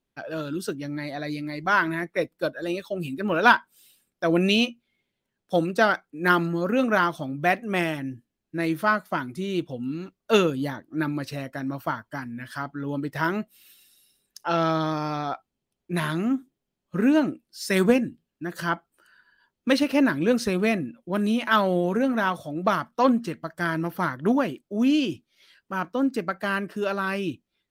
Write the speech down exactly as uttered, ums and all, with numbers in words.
เออรู้สึกยังไงอะไรยังไงบ้างนะฮะเกร็ดเกิดอะไรเงี้ยคงเห็นกันหมดแล้วล่ะแต่วันนี้ผมจะนำเรื่องราวของแบทแมนในฝากฝั่งที่ผมเอออยากนำมาแชร์กันมาฝากกันนะครับรวมไปทั้งเอ่อหนังเรื่องเซเว่นนะครับไม่ใช่แค่หนังเรื่องเซเว่นวันนี้เอาเรื่องราวของบาปต้นเจ็ดประการมาฝากด้วยอุ้ยบาปต้นเจ็ดประการคืออะไร